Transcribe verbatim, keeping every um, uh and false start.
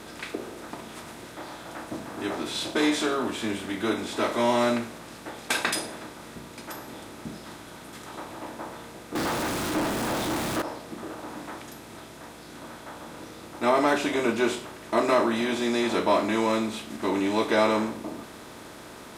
You have the spacer, which seems to be good and stuck on. Now I'm actually going to just, I'm not reusing these, I bought new ones, but when you look at them,